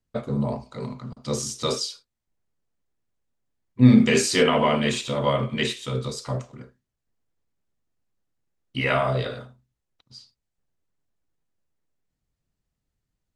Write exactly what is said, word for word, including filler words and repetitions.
Ja, genau, genau, genau. Das ist das. Ein bisschen, aber nicht, aber nicht, äh, das ist kein Problem. Ja, ja, ja. Das